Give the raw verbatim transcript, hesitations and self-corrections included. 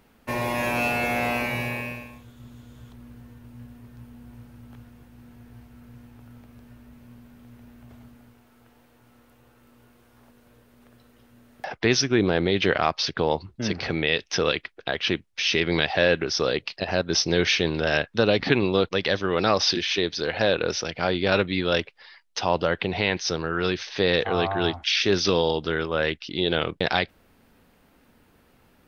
Basically, my major obstacle to commit to like actually shaving my head was like I had this notion that that I couldn't look like everyone else who shaves their head. I was like, oh, you got to be like tall, dark, and handsome, or really fit, or like really chiseled, or like, you know, I